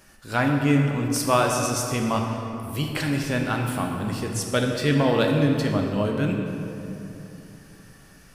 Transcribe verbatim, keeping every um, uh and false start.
reingehen. Und zwar ist es das Thema, wie kann ich denn anfangen, wenn ich jetzt bei dem Thema oder in dem Thema neu bin?